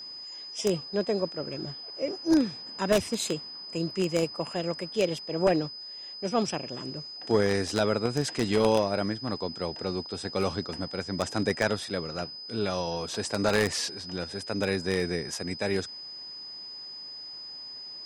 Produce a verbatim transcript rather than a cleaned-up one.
Sí, no tengo problema. Eh, a veces sí, te impide coger lo que quieres, pero bueno, nos vamos arreglando. Pues la verdad es que yo ahora mismo no compro productos ecológicos, me parecen bastante caros y la verdad los estándares, los estándares de, de sanitarios